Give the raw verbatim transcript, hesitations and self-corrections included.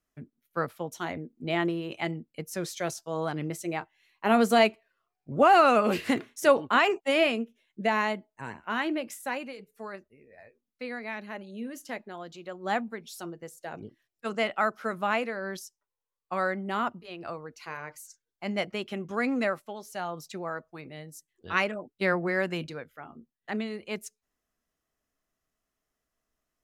for a full-time nanny, and it's so stressful and I'm missing out. And I was like, whoa. So I think that uh, I'm excited for uh, figuring out how to use technology to leverage some of this stuff so that our providers are not being overtaxed and that they can bring their full selves to our appointments. Yeah. I don't care where they do it from. I mean, it's